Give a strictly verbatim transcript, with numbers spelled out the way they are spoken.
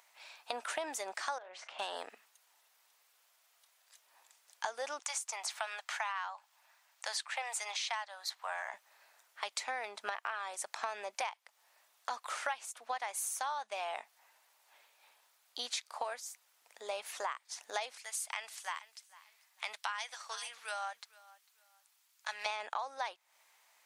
in crimson colors came. A little distance from the prow, those crimson shadows were. I turned my eyes upon the deck. Oh, Christ, what I saw there! Each course lay flat, lifeless and flat, and by the holy rod, a man all light